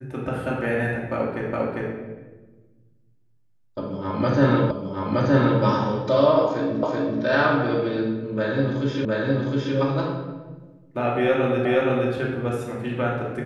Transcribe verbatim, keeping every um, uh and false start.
انت تدخل بياناتك بقى وكده وكده. طب ما هو عامة عامة أنا بحطها في ال- في البتاع ب- ب- البيانات بتخش البيانات بتخش لوحدها. لا، بيقرا اللي بيقرا اللي تشيب بس، مفيش بقى انت